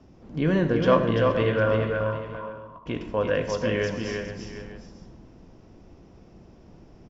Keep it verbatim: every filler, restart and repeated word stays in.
Even if the Even job didn't pay well, pay well, get for the experience. experience.